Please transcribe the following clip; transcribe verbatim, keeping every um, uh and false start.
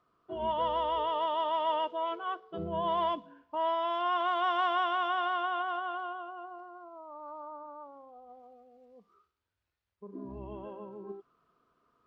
на сном, ах, прочь.